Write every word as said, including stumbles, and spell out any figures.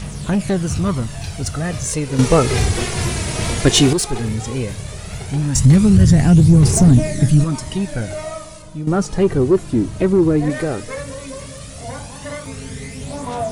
Hunfeather's mother was glad to see them both, but she whispered in his ear, "You must never let her out of your sight if you want to keep her. You must take her with you everywhere you go."